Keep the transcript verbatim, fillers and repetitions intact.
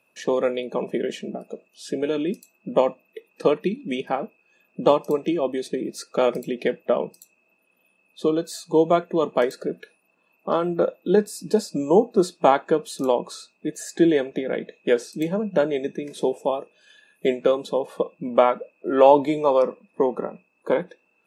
show running configuration backup. Similarly, dot thirty we have, dot twenty obviously it's currently kept down. So let's go back to our PyScript and let's just note this backups logs. It's still empty, right? Yes, we haven't done anything so far in terms of back logging our program, correct?